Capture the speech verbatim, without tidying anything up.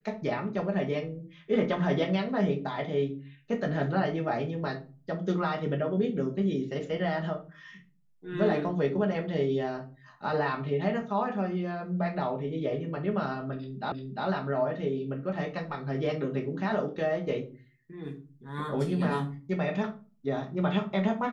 cắt giảm trong cái thời gian, ý là trong thời gian ngắn thôi. Hiện tại thì cái tình hình nó là như vậy, nhưng mà trong tương lai thì mình đâu có biết được cái gì sẽ xảy ra đâu. Với lại công Ừ. việc của bên em thì à, à, làm thì thấy nó khó thôi, à, ban đầu thì như vậy, nhưng mà nếu mà mình đã đã làm rồi thì mình có thể cân bằng thời gian được thì cũng khá là ok á chị. Ừ. À, Ủa chị nhưng hiểu mà rồi. nhưng mà em thắc dạ nhưng mà thắc em thắc mắc